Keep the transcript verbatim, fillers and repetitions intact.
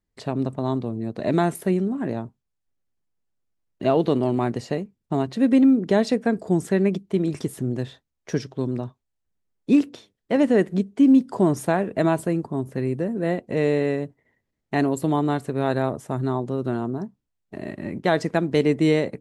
Çam'da falan da oynuyordu. Emel Sayın var ya. Ya o da normalde şey sanatçı ve benim gerçekten konserine gittiğim ilk isimdir çocukluğumda. İlk evet evet gittiğim ilk konser Emel Sayın konseriydi ve eee, yani o zamanlar tabii hala sahne aldığı dönemler. Eee, gerçekten belediye